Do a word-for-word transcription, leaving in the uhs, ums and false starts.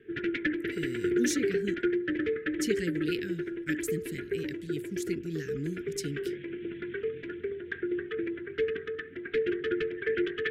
øh, usikkerhed til regulære angstanfald af at blive fuldstændig lammet og tænke.